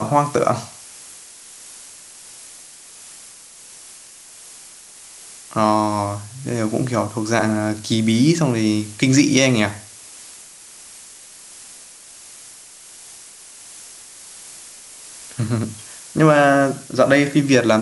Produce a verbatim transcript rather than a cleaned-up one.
hoang tưởng ờ đây là cũng kiểu thuộc dạng kỳ bí xong thì kinh dị ấy anh nhỉ. Nhưng mà dạo đây phim Việt làm